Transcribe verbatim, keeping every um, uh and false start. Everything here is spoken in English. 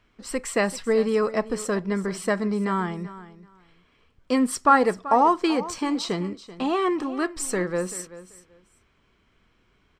Success, Success Radio, Radio episode, episode number seventy-nine. seventy-nine. In spite of all the attention and lip service,